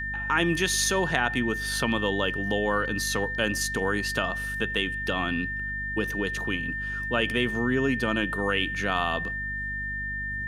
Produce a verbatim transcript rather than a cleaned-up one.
I'm just so happy with some of the like lore and so- and story stuff that they've done with Witch Queen. Like they've really done a great job